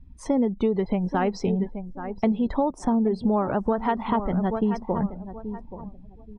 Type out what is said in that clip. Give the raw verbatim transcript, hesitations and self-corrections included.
Synod do the things I've seen, and he told Saunders more of what had happened at Eastbourne.